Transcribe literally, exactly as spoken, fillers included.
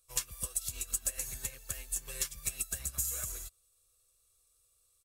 On the fuck shit, come back and that bang too bad you can't think. I'm strapped like